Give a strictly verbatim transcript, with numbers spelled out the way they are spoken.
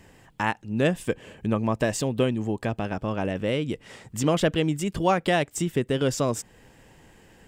à neuf, une augmentation d'un nouveau cas par rapport à la veille. Dimanche après-midi, trois cas actifs étaient recensés.